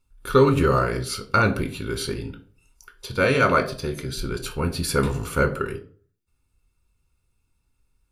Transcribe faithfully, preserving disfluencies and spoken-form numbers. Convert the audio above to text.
Close your eyes and picture the scene. Today I'd like to take us to the twenty-seventh of February.